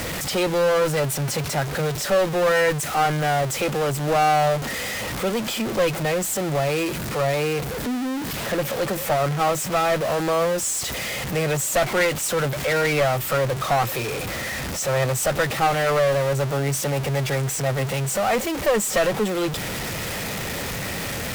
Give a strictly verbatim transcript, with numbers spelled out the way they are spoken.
tables. They had some tic-tac-toe toe boards on the table as well. Really cute, like nice and white, bright. Mm-hmm. Kind of like a farmhouse vibe almost. And they had a separate sort of area for the coffee. So they had a separate counter where there was a barista making the drinks and everything. So I think the aesthetic was really cute.